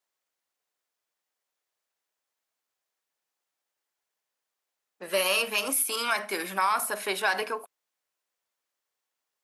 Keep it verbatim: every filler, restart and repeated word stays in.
Vem, vem sim, Matheus. Nossa, a feijoada que eu